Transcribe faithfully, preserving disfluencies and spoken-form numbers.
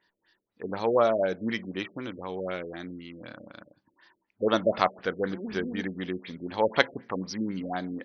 اللي هو deregulation اللي هو يعني دايمًا باتعب في ترجمة deregulation دي، اللي هو فَك التنظيم يعني